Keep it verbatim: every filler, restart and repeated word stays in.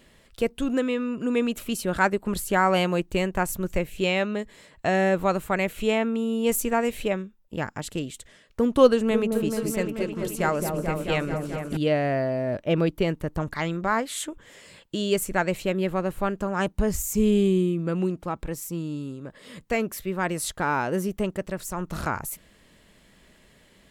que é tudo no mesmo, no mesmo edifício. A rádio comercial é M oitenta, a Smooth F M, a Vodafone F M e a Cidade F M. Yeah, acho que é isto. Estão todas no mesmo edifício, sendo que a comercial, a Smooth F M e a M oitenta estão cá em baixo e a Cidade F M e a Vodafone estão lá para cima, muito lá para cima. Tem que subir várias escadas e tem que atravessar um terraço.